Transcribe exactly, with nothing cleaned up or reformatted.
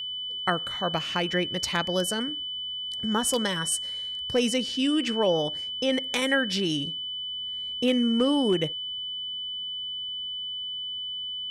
our carbohydrate metabolism. Muscle mass plays a huge role in energy, in mood,